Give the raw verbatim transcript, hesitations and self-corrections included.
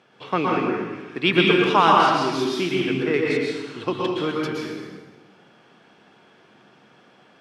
hungry that even the pods he was feeding the pigs looked good to him.